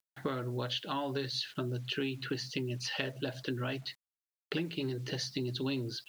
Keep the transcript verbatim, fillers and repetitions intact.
Edward watched all this from the tree, twisting its head left and right, blinking and testing its wings